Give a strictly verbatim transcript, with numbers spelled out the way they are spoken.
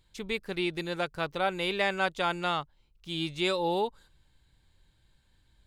किश बी खरीदने दा खतरा नेईं लैना चाह्न्नां की जे ओह्